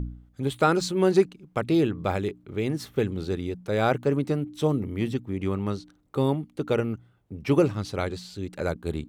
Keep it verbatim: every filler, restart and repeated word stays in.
ہندوستانَس منٛزٕکۍ پٹیل بہلہِ وینس فِلمہِ ذٔریعہٕ تیار کٔرمٕتین ژۄن میوزک ویڈیوَن منٛز کٲم تہٕ کٔرٕن جگل ہنسراجَس سۭتۍ اداکٲری۔